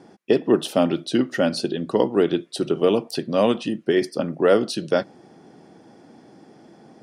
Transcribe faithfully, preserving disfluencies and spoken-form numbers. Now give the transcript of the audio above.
Edwards founded Tube Transit Incorporated to develop technology based on gravity vacuum.